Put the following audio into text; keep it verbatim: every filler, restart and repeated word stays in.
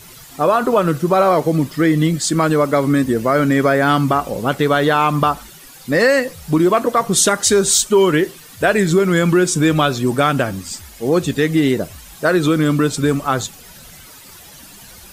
abantu bano tubalabako mu training simanyi wa government evaayo nebayamba oba tebayamba naye buli batuka ku success story that is when we embrace them as Ugandans oba okitegeera that is when we embrace them as